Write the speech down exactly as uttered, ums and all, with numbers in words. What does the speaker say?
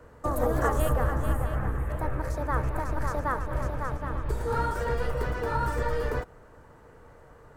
מחשבה, מחשבה, מחשבה.